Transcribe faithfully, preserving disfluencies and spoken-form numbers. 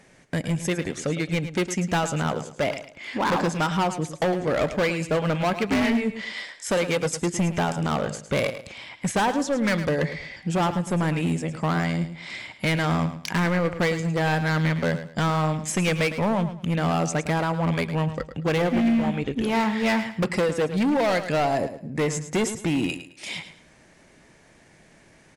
an incentive, so you're getting fifteen thousand dollars back. Wow. Because my house was over appraised over the market value, so they gave us fifteen thousand dollars back. And so I just remember dropping to my knees and crying, and um, I remember praising God, and I remember um, singing "Make Room." You know, I was like, God, I want to make room for whatever you want me to do. Yeah, yeah. Because if you are a God that's this big,